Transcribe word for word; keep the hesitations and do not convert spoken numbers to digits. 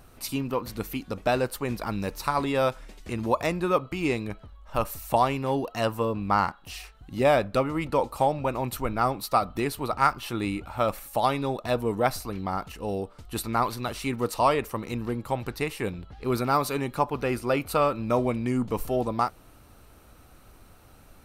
teamed up to defeat the Bella Twins and Natalya in what ended up being her final ever match. Yeah, W W E dot com went on to announce that this was actually her final ever wrestling match, or just announcing that she had retired from in-ring competition. It was announced only a couple days later. No one knew before the match